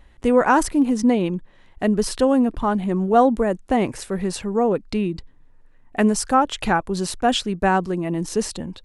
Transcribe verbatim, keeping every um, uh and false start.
They were asking his name and bestowing upon him well-bred thanks for his heroic deed, and the Scotch cap was especially babbling and insistent.